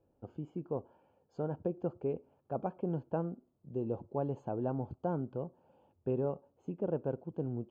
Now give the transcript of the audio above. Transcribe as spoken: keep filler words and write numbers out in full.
lo físico, son aspectos que capaz que no están de los cuales hablamos tanto, pero sí que repercuten